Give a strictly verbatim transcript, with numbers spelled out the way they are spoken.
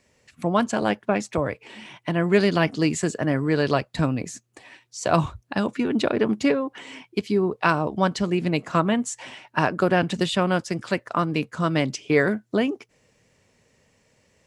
For once, I liked my story. And I really liked Lisa's, and I really liked Tony's. So I hope you enjoyed them too. If you uh, want to leave any comments, uh, go down to the show notes and click on the comment here link.